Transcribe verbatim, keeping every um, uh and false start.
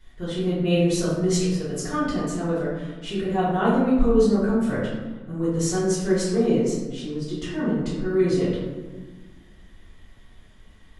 Till she had made herself mistress of its contents, however, she could have neither repose nor comfort, and with the sun's first rays she was determined to peruse it.